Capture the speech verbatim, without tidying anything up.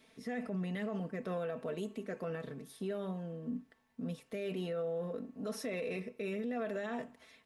¿Sabes? Combina como que todo, la política con la religión, misterio, no sé, es, es la verdad.